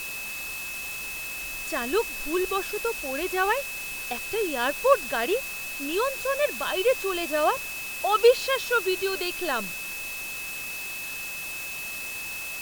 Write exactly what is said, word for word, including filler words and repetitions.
চালক ভুলবশত পড়ে যাওয়ায় একটা এয়ারপোর্ট গাড়ি নিয়ন্ত্রণের বাইরে চলে যাওয়ার অবিশ্বাস্য ভিডিও দেখলাম।